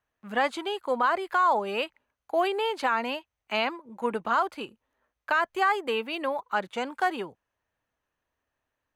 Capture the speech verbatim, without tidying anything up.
વ્રજની કુમારિકાઓએ કોઈને જાણે એમ ગૂઢભાવથી કાત્યાય દેવીનું અર્ચન કર્યું.